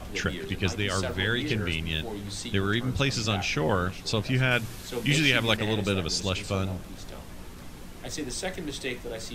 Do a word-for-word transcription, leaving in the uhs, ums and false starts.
trip because they are very convenient. There were even places on shore, so if you had, usually you have like a little bit of a slush fund. I'd say the second mistake that I see